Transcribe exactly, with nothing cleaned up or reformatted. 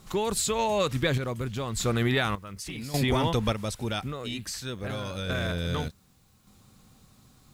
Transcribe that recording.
corso. Ti piace Robert Johnson, Emiliano? Tantissimo. Sì, non quanto Barbascura no, X, però eh, eh, non